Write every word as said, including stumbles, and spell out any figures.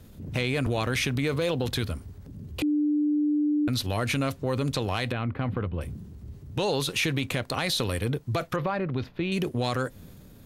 Hay and water should be available to them. Large enough for them to lie down comfortably. Bulls should be kept isolated, but provided with feed, water,